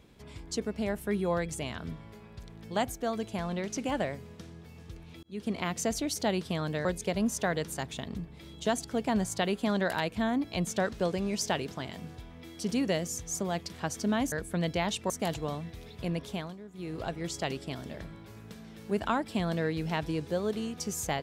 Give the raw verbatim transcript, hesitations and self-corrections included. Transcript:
to prepare for your exam. Let's build a calendar together. You can access your study calendar towards Getting Started section. Just click on the study calendar icon and start building your study plan. To do this, select Customize from the dashboard schedule in the calendar view of your study calendar. With our calendar, you have the ability to set